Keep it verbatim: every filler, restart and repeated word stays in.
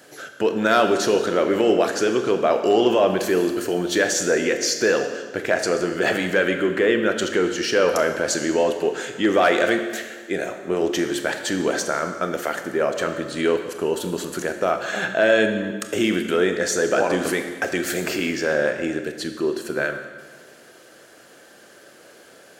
But now we're talking about, we've all waxed lyrical about all of our midfielders' performance yesterday, yet still, Paquetá has a very, very good game. That just goes to show how impressive he was. But you're right, I think, you know, with all due respect to West Ham and the fact that they are champions of Europe, of course, we mustn't forget that. Um, he was brilliant yesterday, but One I do think I do think he's uh, he's a bit too good for them.